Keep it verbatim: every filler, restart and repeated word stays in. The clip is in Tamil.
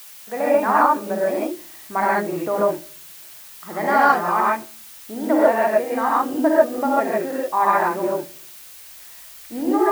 நாம் என்பதனை மறந்துவிட்டோம். அதனால் தான் இந்த உலகத்தில் நாம் இன்ப துன்பங்களுக்கு ஆளாகிறோம். இன்னொரு